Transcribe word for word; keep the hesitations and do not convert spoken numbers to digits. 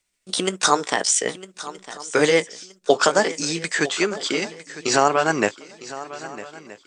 Kimin tam tersi. Kimin tam tersi. Böyle o kadar iyi bir kötüyüm ki insanlar benden nefret.